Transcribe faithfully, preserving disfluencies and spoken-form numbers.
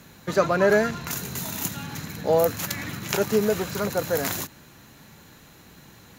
हमेशा बने रहें और पृथ्वी में विचरण करते रहें।